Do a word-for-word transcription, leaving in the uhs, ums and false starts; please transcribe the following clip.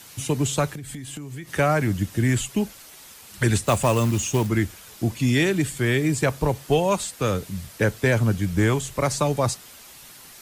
sobre o sacrifício vicário de Cristo. Ele está falando sobre o que ele fez e a proposta eterna de Deus para a salvação